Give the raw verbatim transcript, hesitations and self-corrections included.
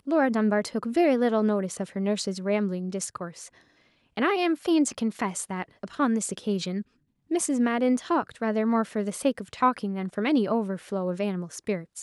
Laura Dunbar took very little notice of her nurse's rambling discourse, and I am fain to confess that, upon this occasion, Missus Madden talked rather more for the sake of talking than from any overflow of animal spirits.